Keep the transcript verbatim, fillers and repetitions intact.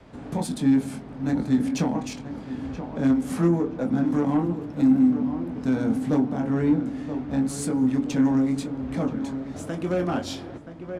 positive, negative charged um, through a membrane in the flow battery, and so you generate current. Thank you very much. Thank you very